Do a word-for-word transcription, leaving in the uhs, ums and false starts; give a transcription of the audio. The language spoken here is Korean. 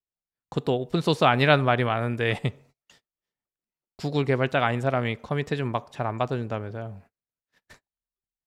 그것도 오픈소스 아니라는 말이 많은데 구글 개발자가 아닌 사람이 커밋해주면 막 잘 안 받아준다면서요.